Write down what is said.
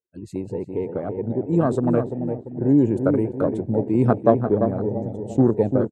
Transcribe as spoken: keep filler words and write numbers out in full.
Eli siis ei keikan jälkeen. Ihan semmoinen ryysystä rikkaukset. Me oltiin ihan tappion ja surkeinta